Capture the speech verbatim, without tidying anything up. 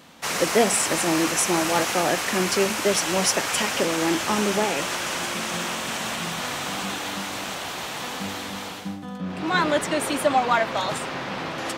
But this is only the small waterfall I've come to. There's a more spectacular one on the way. Come on, let's go see some more waterfalls.